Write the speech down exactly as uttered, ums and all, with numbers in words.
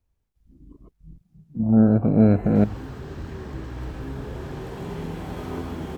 Hmm, hmm, hmm.